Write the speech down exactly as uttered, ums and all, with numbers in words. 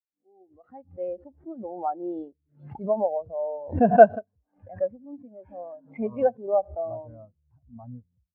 할 때 소품을 너무 많이 집어먹어서 약간 소품팀에서 돼지가 들어왔던. 맞아요. 많이